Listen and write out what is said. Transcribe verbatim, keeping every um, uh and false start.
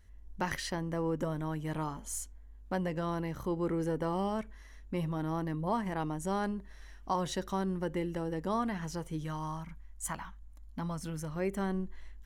بخشنده و دانای راز. بندگان خوب و روزدار، مهمانان ماه رمضان، عاشقان و دلدادگان حضرت یار، سلام. نماز روزه هایتان